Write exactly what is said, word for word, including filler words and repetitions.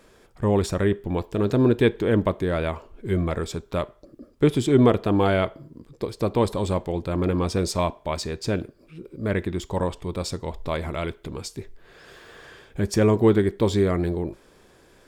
roolissa riippumatta. No tämmöinen tietty empatia ja ymmärrys, että pystyisi ymmärtämään ja sitä toista osapuolta ja menemään sen saappaisiin, että sen merkitys korostuu tässä kohtaa ihan älyttömästi. Että siellä on kuitenkin tosiaan niin kuin